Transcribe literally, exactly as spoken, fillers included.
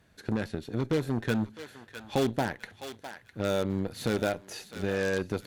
matters. If a person can hold back um, so that there does